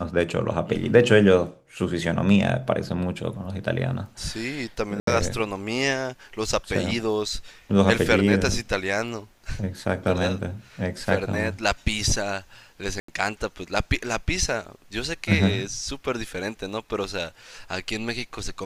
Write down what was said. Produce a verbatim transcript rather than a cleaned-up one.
De hecho, los apellidos, de hecho, ellos, su fisionomía parece mucho con los italianos. Sí, también la Eh, gastronomía, los sí, apellidos, los el Fernet es apellidos, italiano, ¿verdad? exactamente, Fernet, exactamente. la pizza, les encanta, pues la, pi- la pizza, yo sé que Ajá. es súper diferente, ¿no? Pero, o sea, aquí en México se come